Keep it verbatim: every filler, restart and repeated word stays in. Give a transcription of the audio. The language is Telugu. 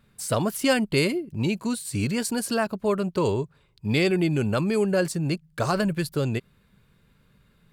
సమస్య అంటే నీకు సీరియస్నెస్ లేకపోవడంతో నేను నిన్ను నమ్మి ఉండాల్సింది కాదనిపిస్తోంది.